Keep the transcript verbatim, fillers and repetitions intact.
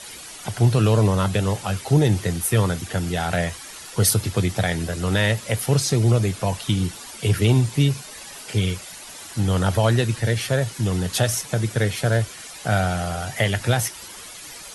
appunto loro non abbiano alcuna intenzione di cambiare questo tipo di trend. Non è, è forse uno dei pochi eventi che non ha voglia di crescere, non necessita di crescere, uh, è la classica